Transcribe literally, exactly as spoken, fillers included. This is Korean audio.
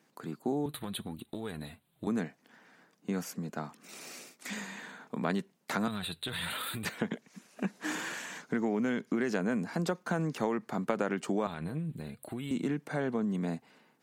그리고 두 번째 곡이 오엔의 오늘 이었습니다. 많이 당황하셨죠, 여러분들? 그리고 오늘 의뢰자는 한적한 겨울 밤바다를 좋아하는 네, 구이일팔 번님의